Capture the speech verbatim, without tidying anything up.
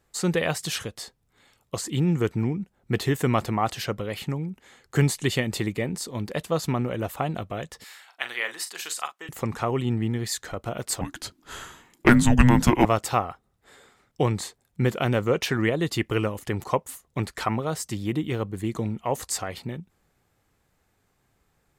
sind der erste Schritt. Aus ihnen wird nun, mit Hilfe mathematischer Berechnungen, künstlicher Intelligenz und etwas manueller Feinarbeit, ein realistisches Abbild von Caroline Wienrichs Körper erzeugt. Ein sogenannter Avatar. Und mit einer Virtual Reality Brille auf dem Kopf und Kameras, die jede ihrer Bewegungen aufzeichnen,